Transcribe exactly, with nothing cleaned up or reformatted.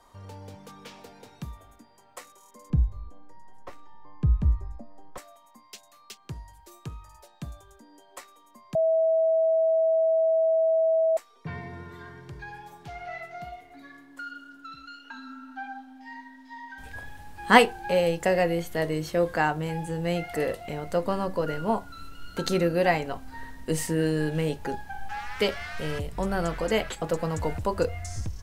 はい、えー、いかがでしたでしょうか。メンズメイク、えー、男の子でもできるぐらいの薄メイクで、えー、女の子で男の子っぽく